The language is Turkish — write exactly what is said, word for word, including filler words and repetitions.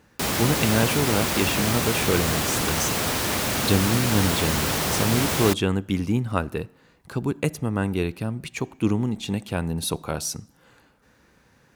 Bunu enerji olarak yaşamına da söylemek istersin. Canının yanacağını, sana yük olacağını bildiğin halde kabul etmemen gereken birçok durumun içine kendini sokarsın.